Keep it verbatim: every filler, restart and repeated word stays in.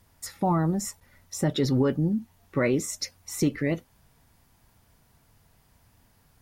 forms such as wooden, braced, secret,